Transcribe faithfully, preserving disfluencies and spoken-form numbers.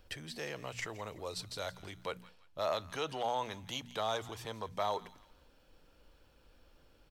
Tuesday, I'm not sure when it was exactly, but uh, a good long and deep dive with him about